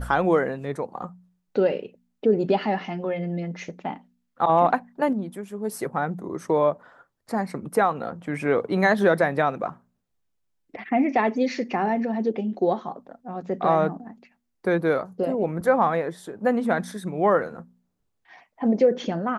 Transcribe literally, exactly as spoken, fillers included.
韩国人那种吗？对，就里边还有韩国人在那边吃饭。哦，哎，那你就是会喜欢，比如说蘸什么酱呢？就是应该是要蘸酱的吧？韩式炸鸡是炸完之后他就给你裹好的，然后再端呃，上来这样。对对对，我对，们这好像也是。那你喜欢吃什么味儿的呢？他们就是甜辣。